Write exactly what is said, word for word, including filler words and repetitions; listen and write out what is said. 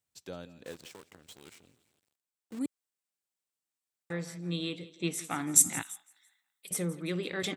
done as a short-term solution. We need these funds now. It's a really urgent